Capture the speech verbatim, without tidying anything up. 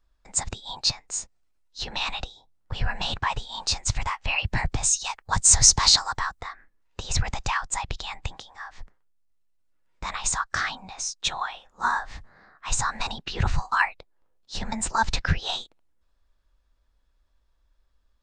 of the ancients. Humanity. We were made by the ancients for that very purpose, yet what's so special about them? These were the doubts I began thinking of. Then I saw kindness, joy, love. I saw many beautiful art. Humans love to create.